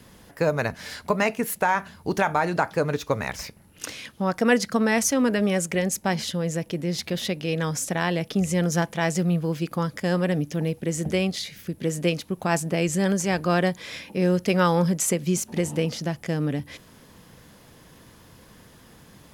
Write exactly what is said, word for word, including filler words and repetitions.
Câmara. Como é que está o trabalho da Câmara de Comércio? Bom, a Câmara de Comércio é uma das minhas grandes paixões aqui desde que eu cheguei na Austrália. Há quinze anos atrás eu me envolvi com a Câmara, me tornei presidente, fui presidente por quase dez anos e agora eu tenho a honra de ser vice-presidente da Câmara.